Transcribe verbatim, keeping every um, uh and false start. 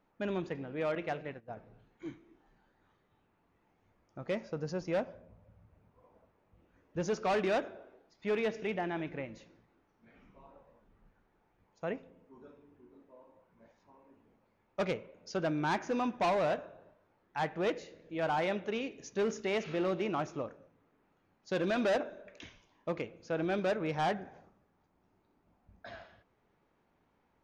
minimum signal. We already calculated that. Okay, so this is your, this is called your spurious free dynamic range. Sorry? Okay, so the maximum power at which your I M three still stays below the noise floor. So remember, okay, so remember we had